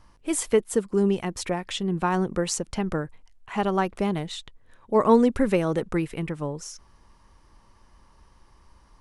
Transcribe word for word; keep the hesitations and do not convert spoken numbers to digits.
His fits of gloomy abstraction and violent bursts of temper had alike vanished, or only prevailed at brief intervals.